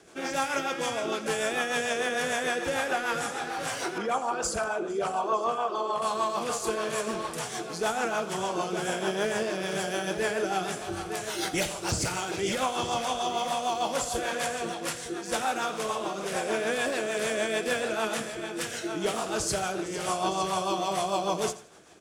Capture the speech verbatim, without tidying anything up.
یا حسن یا حسین زربان دلم یا حسن یا حسین زربان دلم یا حسن یا حسین